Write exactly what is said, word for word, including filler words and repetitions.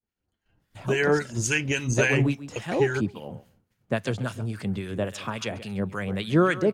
There, Zig and Zag when we tell appeared. people that there's nothing you can do, that it's hijacking your brain, that you're addicted.